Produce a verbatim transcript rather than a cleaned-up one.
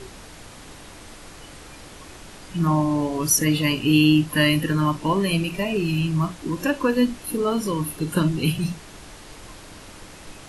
Nossa, já, eita, entra numa polêmica aí, hein? Uma outra coisa filosófica também.